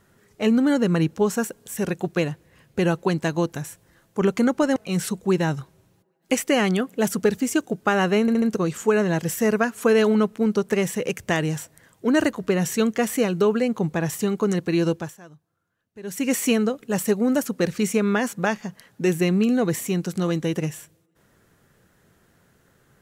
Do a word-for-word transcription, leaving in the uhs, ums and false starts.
El número de mariposas se recupera, pero a cuentagotas, por lo que no podemos en su cuidado. Este año, la superficie ocupada dentro y fuera de la reserva fue de uno punto trece hectáreas, una recuperación casi al doble en comparación con el periodo pasado, pero sigue siendo la segunda superficie más baja desde mil novecientos noventa y tres.